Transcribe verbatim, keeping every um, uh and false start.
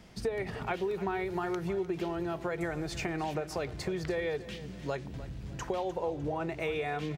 Tuesday, I believe my, my review will be going up right here on this channel. That's like Tuesday at like twelve oh one a m